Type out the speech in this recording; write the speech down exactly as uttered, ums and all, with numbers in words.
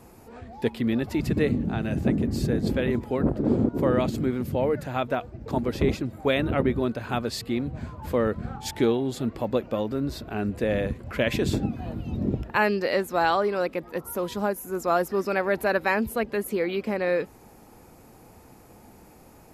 the community today, and I think it's it's very important for us moving forward to have that conversation. When are we going to have a scheme for schools and public buildings and uh, creches? And as well, you know, like it, it's social houses as well. I suppose whenever it's at events like this here, you kind of